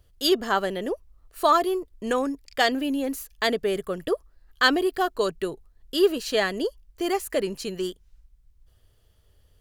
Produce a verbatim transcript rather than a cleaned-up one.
ఈ భావనను foreign known convenience అని పేర్కొంటూ అమెరికా కోర్టు ఈ విషయాన్ని తిరస్కరించింది.